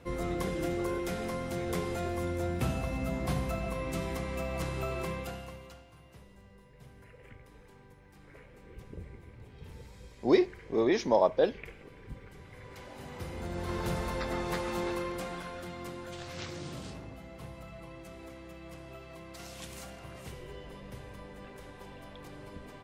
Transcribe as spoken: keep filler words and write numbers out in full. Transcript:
Oui, oui, oui, je m'en rappelle.